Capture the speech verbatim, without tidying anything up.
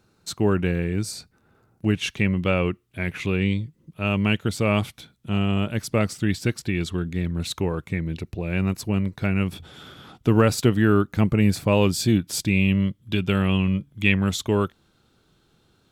Score Days, which came about actually uh, Microsoft uh, Xbox three sixty is where Gamerscore came into play, and that's when kind of the rest of your companies followed suit. Steam did their own Gamerscore.